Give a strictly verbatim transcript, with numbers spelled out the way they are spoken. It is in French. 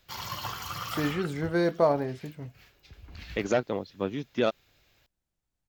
C'est juste, je vais parler, c'est tout. Exactement, tu vas juste dire